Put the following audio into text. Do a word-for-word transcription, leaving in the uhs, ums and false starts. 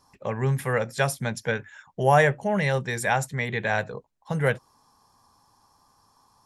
uh, room for adjustments, but wire corneal is estimated at one hundred